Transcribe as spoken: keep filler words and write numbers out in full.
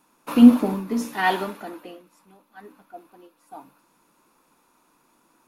Pinkhoon, this album contains no unaccompanied songs.